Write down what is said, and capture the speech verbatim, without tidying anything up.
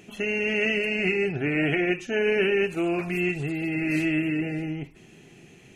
in rege Domini.